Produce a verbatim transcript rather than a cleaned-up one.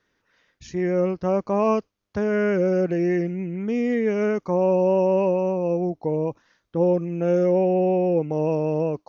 Sieltä kattelin mie kauko tonne oma